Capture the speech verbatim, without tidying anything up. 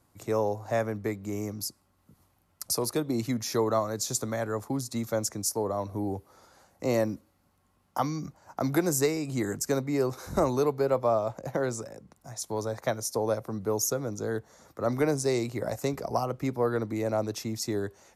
Hill having big games. So it's going to be a huge showdown. It's just a matter of whose defense can slow down who. And I'm I'm going to zag here. It's going to be a, a little bit of a, or is that, I suppose I kind of stole that from Bill Simmons there, but I'm going to zag here. I think a lot of people are going to be in on the Chiefs here